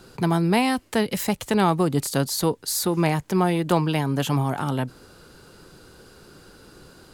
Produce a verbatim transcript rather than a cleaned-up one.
När man mäter effekterna av budgetstöd så, så mäter man ju de länder som har allra